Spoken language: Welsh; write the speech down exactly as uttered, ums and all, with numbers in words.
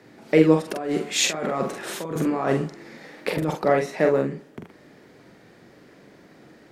Aelodau siarad ffordd ymlaen. Cefnogaeth Helen.